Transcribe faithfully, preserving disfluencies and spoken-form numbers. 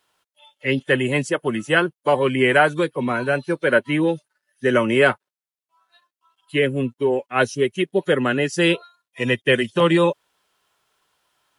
e inteligencia policial bajo liderazgo del comandante operativo de la unidad, quien junto a su equipo permanece en el territorio